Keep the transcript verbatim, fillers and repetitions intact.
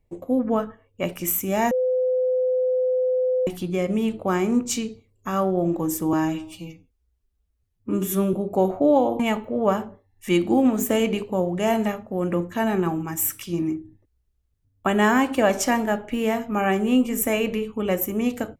kubwa ya kisiasa na kijamii kwa nchi au uongozi wake. Mzunguko huo unafanya kuwa vigumu zaidi kwa Uganda kuondokana na umaskini. Wanawake wachanga pia mara nyingi zaidi hulazimika